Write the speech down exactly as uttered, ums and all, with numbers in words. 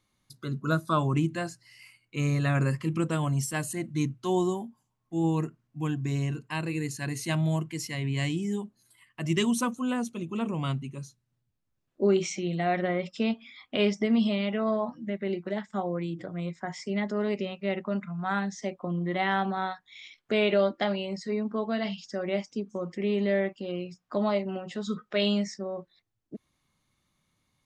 películas favoritas. Eh, la verdad es que el protagonista hace de todo por volver a regresar ese amor que se había ido. ¿A ti te gustan full las películas románticas? Uy, sí, la verdad es que es de mi género de películas favorito. Me fascina todo lo que tiene que ver con romance, con drama, pero también soy un poco de las historias tipo thriller, que es como de mucho suspenso.